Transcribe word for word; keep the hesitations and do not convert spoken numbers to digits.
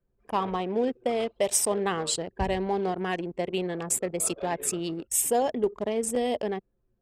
ca mai multe personaje care în mod normal intervin în astfel de situații să lucreze în